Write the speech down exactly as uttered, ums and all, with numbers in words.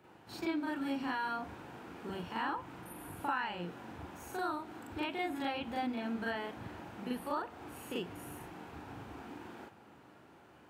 Number we have, we have five. So let us write the number before six.